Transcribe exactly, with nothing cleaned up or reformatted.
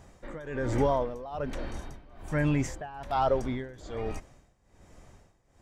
credit as well. A lot of friendly staff out over here, so